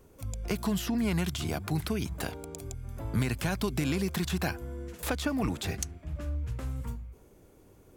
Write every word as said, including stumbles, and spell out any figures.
e consumi energia punto it. Mercato dell'elettricità. Facciamo luce.